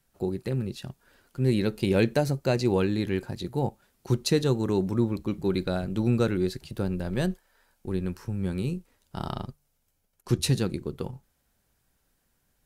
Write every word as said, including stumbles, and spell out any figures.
오기 때문이죠. 근데 이렇게 열다섯 가지 원리를 가지고 구체적으로 무릎을 꿇고 우리가 누군가를 위해서 기도한다면 우리는 분명히 아, 구체적이고도